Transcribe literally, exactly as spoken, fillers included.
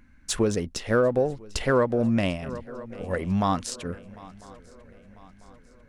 was a terrible, terrible man or a monster.